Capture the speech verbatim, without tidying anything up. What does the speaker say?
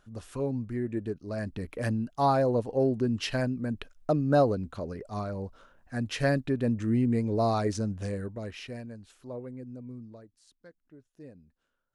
the foam-bearded Atlantic, an isle of old enchantment, a melancholy isle, enchanted and dreaming lies, and there, by Shannon's flowing in the moonlight, spectre-thin,